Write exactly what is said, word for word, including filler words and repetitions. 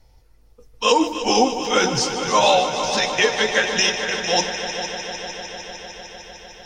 Both movements draw significantly more